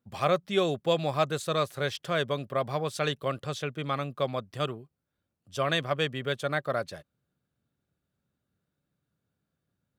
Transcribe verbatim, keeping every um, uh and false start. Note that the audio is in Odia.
ଭାରତୀୟ ଉପମହାଦେଶର ଶ୍ରେଷ୍ଠ ଏବଂ ପ୍ରଭାବଶାଳୀ କଣ୍ଠଶିଳ୍ପୀମାନଙ୍କ ମଧ୍ୟରୁ ଜଣେ ଭାବେ ବିବେଚନା କରାଯାଏ ।